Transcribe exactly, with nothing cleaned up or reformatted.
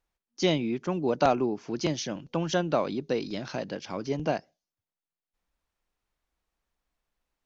见于中国大陆福建省东山岛以北沿海的潮间带。